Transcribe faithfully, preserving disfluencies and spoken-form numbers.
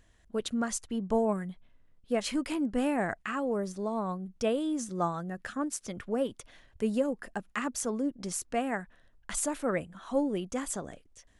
which must be borne. Yet who can bear hours long, days long, a constant weight, the yoke of absolute despair, a suffering wholly desolate?